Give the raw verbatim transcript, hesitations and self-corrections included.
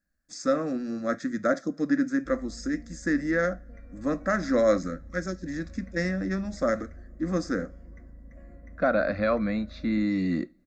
uma atividade que eu poderia dizer para você que seria vantajosa, mas eu acredito que tenha e eu não saiba. E você? Cara, realmente